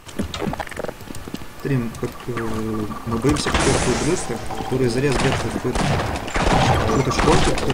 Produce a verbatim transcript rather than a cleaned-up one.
Смотрим, как э, мы боимся какого-то ублюдка, который залез где-то в какой-то школке,